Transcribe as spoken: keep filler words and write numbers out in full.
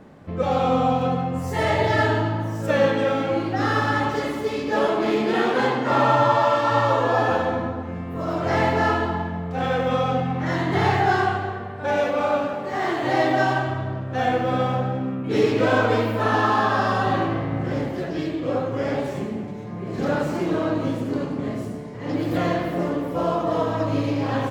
God save, save your majesty, dominion and power, forever, ever, and ever, ever, and ever, ever, be glorified. Let the people praise him, rejoicing on his goodness, and be thankful for all he has